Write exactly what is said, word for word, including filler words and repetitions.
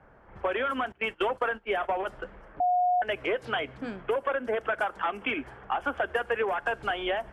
परिवहन मंत्री जोपर्यंत याबाबत घेत नाहीत तोपर्यंत हे प्रकार थांबतील असं सध्या तरी वाटत नाहीये.